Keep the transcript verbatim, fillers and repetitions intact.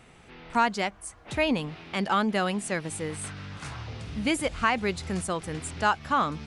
projects, training, and ongoing services. Visit highbridge consultants dot com